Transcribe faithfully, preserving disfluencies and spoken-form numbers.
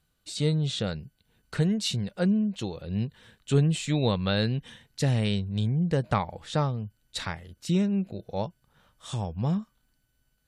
先生，恳请恩准，准许我们在您的岛上采坚果，好吗？